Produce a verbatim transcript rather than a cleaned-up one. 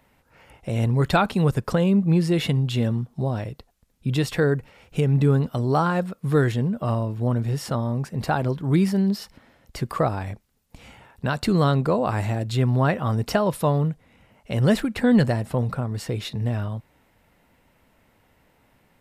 And we're talking with acclaimed musician Jim White. You just heard him doing a live version of one of his songs entitled Reasons to Cry. Not too long ago, I had Jim White on the telephone, and let's return to that phone conversation now.